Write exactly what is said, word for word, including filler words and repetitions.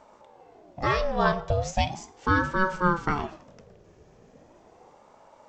nine one two six five five five five.